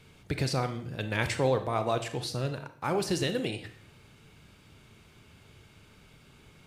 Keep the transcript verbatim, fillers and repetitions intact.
because I'm a natural or biological son, I was his enemy.